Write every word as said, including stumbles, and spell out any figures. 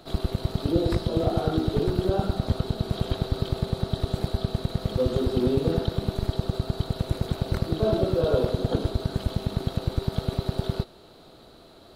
Sekolah juga bersesuainya kita berdarah